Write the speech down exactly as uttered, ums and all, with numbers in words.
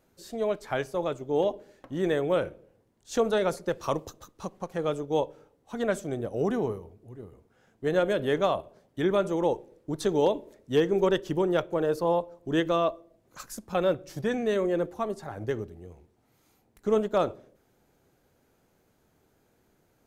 신경을 잘 써가지고 이 내용을 시험장에 갔을 때 바로 팍팍팍팍 해가지고 확인할 수 있느냐? 어려워요. 어려워요. 왜냐하면 얘가 일반적으로 우체국 예금거래 기본약관에서 우리가 학습하는 주된 내용에는 포함이 잘 안 되거든요. 그러니까